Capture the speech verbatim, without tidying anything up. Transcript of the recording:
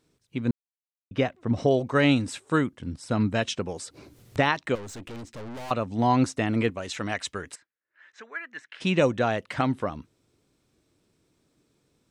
even get from whole grains, fruit, and some vegetables. That goes against a lot of long-standing advice from experts. So where did this keto diet come from?